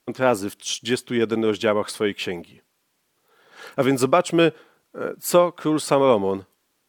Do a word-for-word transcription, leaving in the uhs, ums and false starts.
razy w trzydziestu jeden rozdziałach swojej księgi. A więc zobaczmy, co król Salomon